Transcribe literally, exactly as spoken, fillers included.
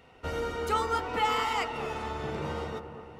Don't look back!